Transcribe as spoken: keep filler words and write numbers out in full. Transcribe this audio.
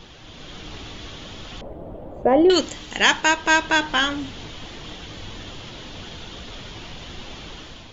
Салют! Ра-па-па-па-пам!